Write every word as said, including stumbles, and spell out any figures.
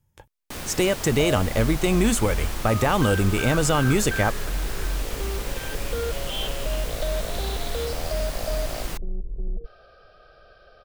Stay up to date on everything newsworthy by downloading the Amazon Music app